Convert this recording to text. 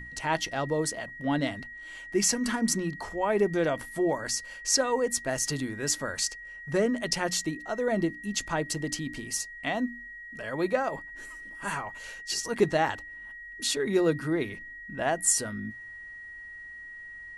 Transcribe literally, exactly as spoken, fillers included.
Attach elbows at one end. They sometimes need quite a bit of force, so it's best to do this first. Then attach the other end of each pipe to the T-piece, and there we go. Wow, just look at that. I'm sure you'll agree. That's some